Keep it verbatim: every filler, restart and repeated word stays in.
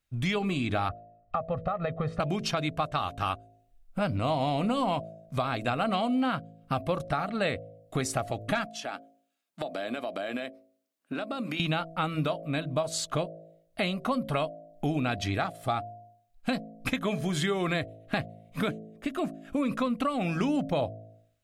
Dio mira a portarle questa buccia di patata. Ah no, no, vai dalla nonna a portarle questa focaccia. Va bene, va bene. La bambina andò nel bosco e incontrò una giraffa. Eh, che confusione! Eh, che conf- incontrò un lupo.